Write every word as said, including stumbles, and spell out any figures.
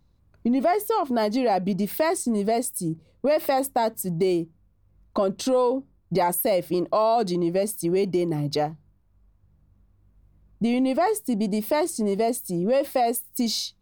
university of nigeria be di first university wey first start to dey control diasef in all di university wey dey naija. di university be di first university wey first teach